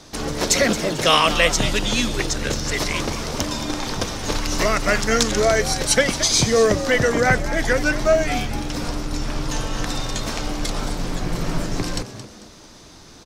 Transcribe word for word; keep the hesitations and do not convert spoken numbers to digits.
The Temple Guard let even you into the city. Like a new race teach, you're a bigger rat picker than me!